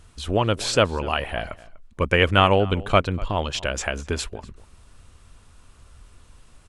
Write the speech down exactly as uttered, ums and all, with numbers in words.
is one of several I have, but they have not all been cut and polished as has this one.